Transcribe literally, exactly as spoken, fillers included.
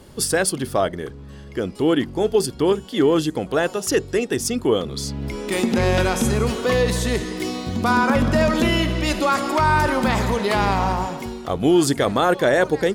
Sucesso de Fagner, cantor e compositor que hoje completa setenta e cinco anos. Quem dera ser um peixe para em teu límpido aquário mergulhar. A música marca a época em